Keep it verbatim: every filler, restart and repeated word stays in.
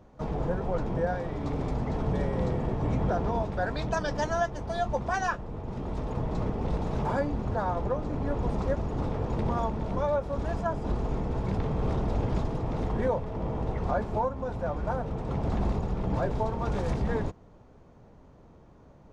Él voltea y me grita, no, permítame, carnal, que estoy ocupada. Ay, cabrón, dije, pues qué mamadas son esas. Digo, hay formas de hablar, hay formas de decir